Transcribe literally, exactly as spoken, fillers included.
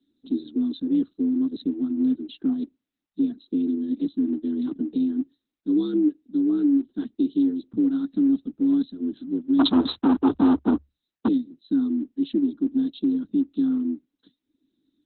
as well. So therefore, and obviously won eleven straight. The outstanding uh, Essendon are very up and down. The one, the one factor here is Port are coming off the bye, so we've, we've mentioned the stuff like that. But yeah, it's um, it should be a good match here. I think um,